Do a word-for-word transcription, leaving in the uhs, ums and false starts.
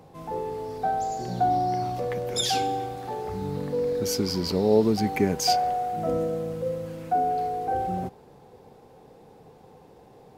God, look at this. This is as old as it gets.